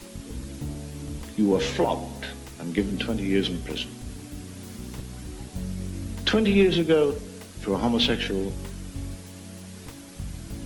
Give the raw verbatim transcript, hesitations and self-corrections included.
You were flogged and given twenty years in prison. twenty years ago, if you were homosexual,